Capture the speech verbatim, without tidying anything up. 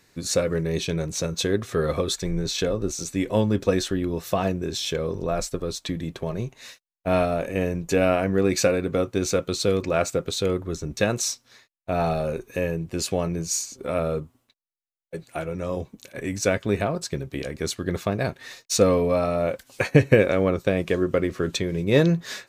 Cybernation Uncensored for hosting this show. This is the only place where you will find this show, The Last of Us two D twenty. Uh, and uh, I'm really excited about this episode. Last episode was intense. Uh, and this one is, uh, I, I don't know exactly how it's going to be. I guess we're going to find out. So uh, I want to thank everybody for tuning in.